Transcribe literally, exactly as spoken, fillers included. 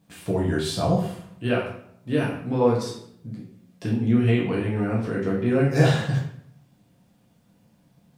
for yourself? Yeah. Yeah. Well, it's, didn't you hate waiting around for a drug dealer? Yeah.